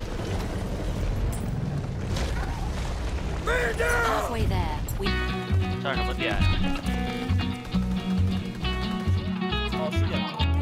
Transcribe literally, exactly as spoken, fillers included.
Halfway there. We. Sorry, but yeah.